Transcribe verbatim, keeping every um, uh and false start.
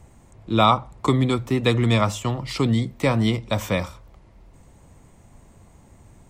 La communauté d'agglomération Chauny-Tergnier-La Fère.